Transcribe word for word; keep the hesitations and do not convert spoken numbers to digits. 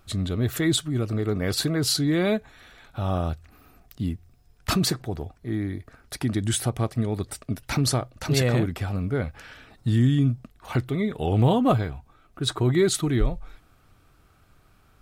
점이 페이스북이라든가 이런 에스엔에스에 아, 이 탐색 보도, 이 특히 이제 뉴스타파 같은 경우도 탐사 탐색하고 예. 이렇게 하는데 이 활동이 어마어마해요. 그래서 거기에 스토리요.